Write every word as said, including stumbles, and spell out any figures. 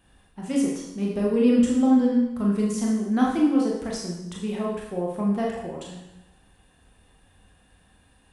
A visit made by William to London convinced him that nothing was at present to be hoped for from that quarter.